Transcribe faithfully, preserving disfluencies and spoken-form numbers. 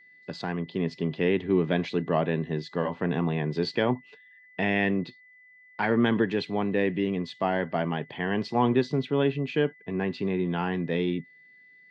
Simon Keenan Kincaid, who eventually brought in his girlfriend, Emily Ann Zisco. And I remember just one day being inspired by my parents' long distance relationship. In nineteen eighty-nine, they